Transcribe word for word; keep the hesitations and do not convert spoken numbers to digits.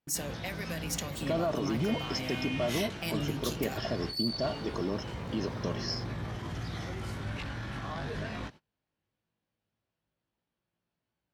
Cada rodillo está equipado con su propia caja de tinta de color y doctores.